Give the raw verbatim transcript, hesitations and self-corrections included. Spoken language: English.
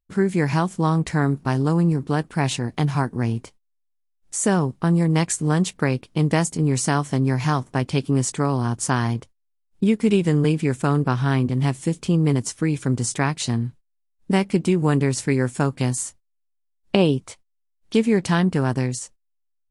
Improve your health long-term by lowering your blood pressure and heart rate. So, on your next lunch break, invest in yourself and your health by taking a stroll outside. You could even leave your phone behind and have fifteen minutes free from distraction. That could do wonders for your focus. eight. Give your time to others.